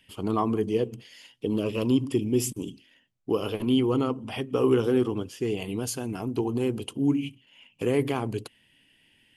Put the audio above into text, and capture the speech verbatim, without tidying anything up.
الفنان عمرو دياب ان اغانيه بتلمسني، واغانيه وانا بحب قوي الاغاني الرومانسيه. يعني مثلا عنده اغنيه بتقول راجع